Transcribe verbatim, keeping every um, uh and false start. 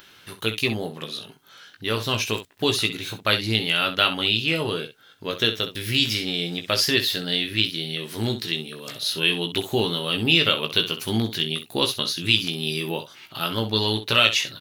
Каким образом? Дело в том, что после грехопадения Адама и Евы вот это видение, непосредственное видение внутреннего своего духовного мира, вот этот внутренний космос, видение его, оно было утрачено.